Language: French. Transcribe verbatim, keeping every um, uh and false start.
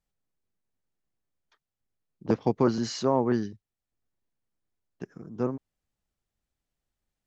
Des propositions, oui. Donne